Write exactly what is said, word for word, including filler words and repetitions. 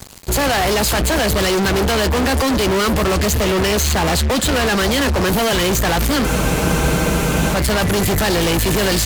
Las fachadas del Ayuntamiento de Cuenca continúan, por lo que este lunes a las ocho de la mañana ha comenzado la instalación. Fachada principal del edificio del